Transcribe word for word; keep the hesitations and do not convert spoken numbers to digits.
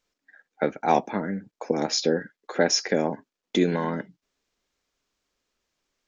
of Alpine, Gloucester, Cresskill, Dumont.